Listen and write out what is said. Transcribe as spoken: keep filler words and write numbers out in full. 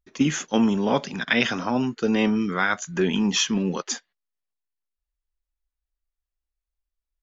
Het initiatyf om myn lot yn eigen hannen te nimmen waard de yn smoard.